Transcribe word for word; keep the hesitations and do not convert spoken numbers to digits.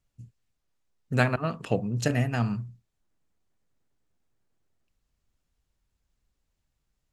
ดังนั้นผมจะแนะนำ